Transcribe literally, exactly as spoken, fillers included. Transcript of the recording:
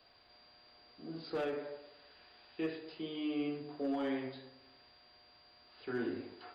looks like fifteen point three.